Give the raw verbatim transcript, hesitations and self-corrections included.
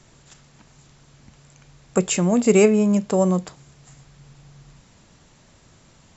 почему деревья не тонут